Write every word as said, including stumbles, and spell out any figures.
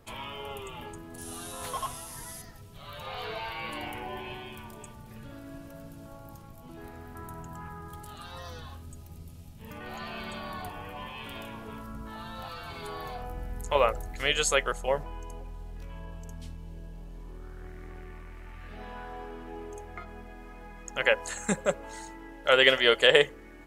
Hold on, can we just like reform? Okay. Are they gonna be okay?